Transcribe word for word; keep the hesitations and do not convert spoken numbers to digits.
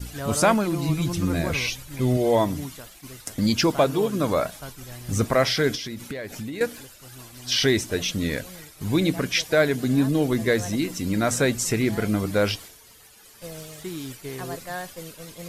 Но самое удивительное, что ничего подобного за прошедшие пять лет, шесть точнее, вы не прочитали бы ни в «Новой газете», ни на сайте «Серебряного дождя».